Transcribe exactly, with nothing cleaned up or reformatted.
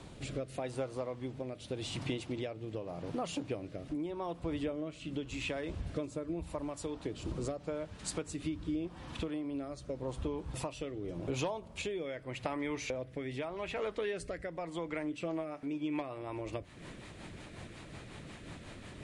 Na przykład Pfizer zarobił ponad czterdzieści pięć miliardów dolarów na szczepionkach. Nie ma odpowiedzialności do dzisiaj koncernów farmaceutycznych za te specyfiki, którymi nas po prostu faszerują. Rząd przyjął jakąś tam już odpowiedzialność, ale to jest taka bardzo ograniczona, minimalna, można